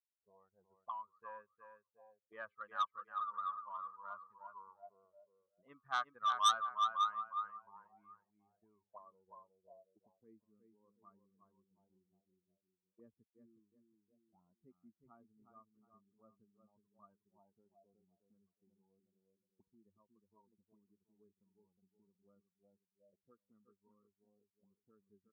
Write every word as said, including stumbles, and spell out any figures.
Lord, as the song says, we ask right now for a turnaround, Father. We're asking for, for an impact in our lives and our minds, and we, we do, Father, that we can praise you and glorify you in the name of Jesus. We ask that you uh, take these tithes and these offerings and bless them and multiply for this church, Lord, and this ministry, Lord. Continue to help us, Lord. Continue to give us wisdom, Lord. Continue to bless the church members, Lord, and the churches